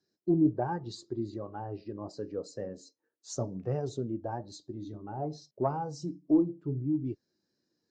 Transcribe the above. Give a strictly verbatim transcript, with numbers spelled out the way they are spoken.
unidades prisionais de nossa diocese. São dez unidades prisionais, quase oito mil